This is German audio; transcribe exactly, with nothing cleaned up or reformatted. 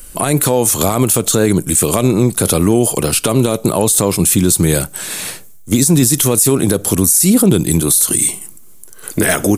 Einkauf, Rahmenverträge mit Lieferanten, Katalog- oder Stammdatenaustausch und vieles mehr. Wie ist denn die Situation in der produzierenden Industrie? Naja gut,